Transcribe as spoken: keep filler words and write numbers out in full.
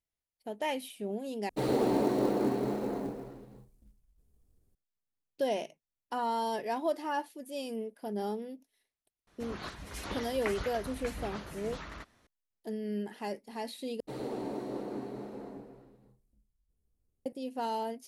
小袋熊应该对啊，然后它附近可能，嗯，可能有一个就是粉狐，嗯，还还是一个地方。